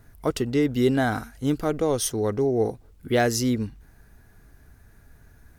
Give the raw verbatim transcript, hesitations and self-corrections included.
Ɔtɔ da ebien a nyimpa dɔɔso wɔ do wɔ wiadze yi mu.